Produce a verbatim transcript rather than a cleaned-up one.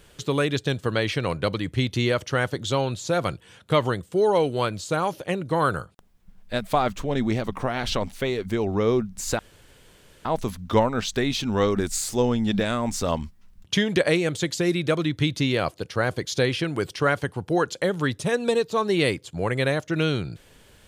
The latest information on W P T F Traffic Zone seven, covering four oh one South and Garner. At five twenty, we have a crash on Fayetteville Road, south of Garner Station Road. It's slowing you down some. Tune to A M six eighty W P T F, the traffic station with traffic reports every ten minutes on the eights, morning and afternoon.